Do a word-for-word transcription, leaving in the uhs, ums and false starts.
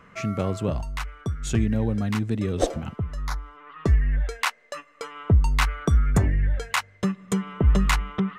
bell as well, so you know when my new videos come out.